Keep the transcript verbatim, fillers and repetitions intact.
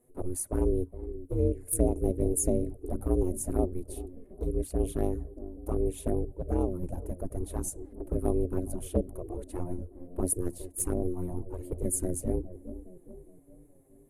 pomysłami i chcę jak najwięcej dokonać, zrobić. I myślę, że to mi się udało i dlatego ten czas upływał mi bardzo szybko, bo chciałem poznać całą moją archidiecezję.